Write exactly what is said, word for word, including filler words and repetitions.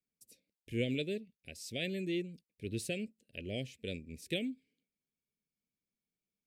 Programleder er Svein Lindin, produsent er Lars Brenden Skram.